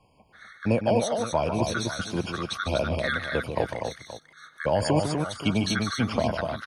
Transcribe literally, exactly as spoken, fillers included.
And they're also fighting systems which had difficult. They also was keeping keeping track